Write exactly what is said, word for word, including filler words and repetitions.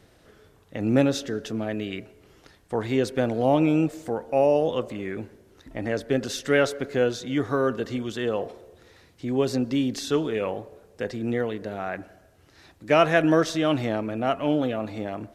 and minister to my need. For he has been longing for all of you and has been distressed because you heard that he was ill. He was indeed so ill that he nearly died. But God had mercy on him, and not only on him,